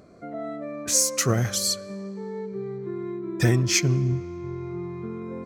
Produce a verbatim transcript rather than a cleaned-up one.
stress, tension,